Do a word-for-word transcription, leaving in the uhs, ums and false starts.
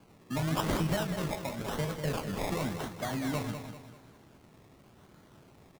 La necesidad de establecer relaciones está en lógica.